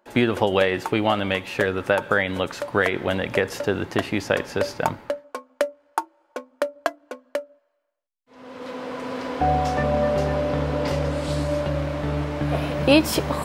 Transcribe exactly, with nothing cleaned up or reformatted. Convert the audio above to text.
beautiful ways. We want to make sure that that brain looks great when it gets to the TissueCyte system. Each